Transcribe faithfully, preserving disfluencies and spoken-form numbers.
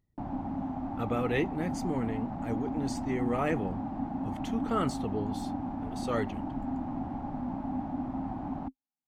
About eight next morning, I witnessed the arrival of two constables and a sergeant.